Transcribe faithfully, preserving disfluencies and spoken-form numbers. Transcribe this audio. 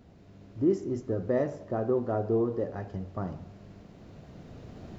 this is the best Gado Gado that I can find